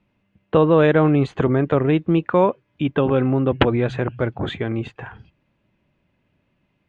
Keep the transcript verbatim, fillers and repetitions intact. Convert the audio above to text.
Todo era un instrumento rítmico y todo el mundo podía ser percusionista.